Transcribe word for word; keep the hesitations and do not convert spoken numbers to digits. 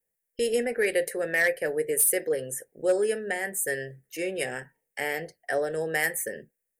He immigrated to America with his siblings William Manson, Junior and Eleanor Manson.